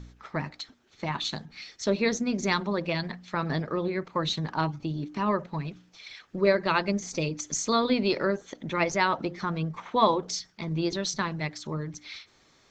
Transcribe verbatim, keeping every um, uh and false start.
correct fashion. So here's an example again from an earlier portion of the PowerPoint where Goggins states, slowly the earth dries out, becoming, quote, and these are Steinbeck's words,